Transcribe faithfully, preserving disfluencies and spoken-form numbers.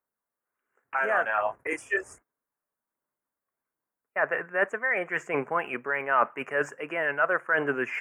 I yeah. don't know. It's just... Yeah, th- that's a very interesting point you bring up, because, again, another friend of the